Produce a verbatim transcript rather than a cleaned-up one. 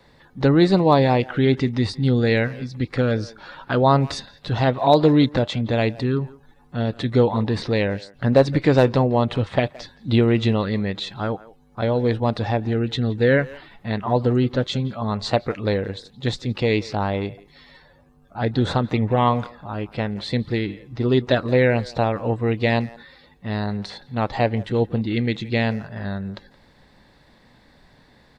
The reason why I created this new layer is because I want to have all the retouching that I do uh, to go on these layers, and that's because I don't want to affect the original image. I, I always want to have the original there and all the retouching on separate layers, just in case I I do something wrong. I can simply delete that layer and start over again, and not having to open the image again and